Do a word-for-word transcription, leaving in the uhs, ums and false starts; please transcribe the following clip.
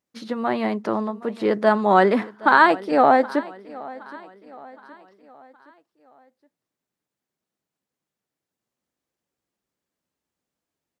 De manhã, então não podia dar mole. Ai, que ódio.